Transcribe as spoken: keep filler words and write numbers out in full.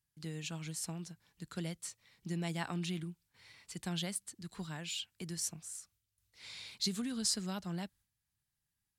de George Sand, de Colette, de Maya Angelou. C'est un geste de courage et de sens. J'ai voulu recevoir dans la